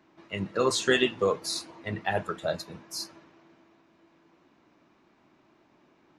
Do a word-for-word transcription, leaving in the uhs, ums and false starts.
in illustrated books and advertisements.